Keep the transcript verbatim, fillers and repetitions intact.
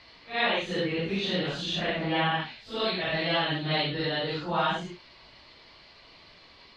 Grace, direttrice della Società Italiana, Storica Italiana di Med del Coasi,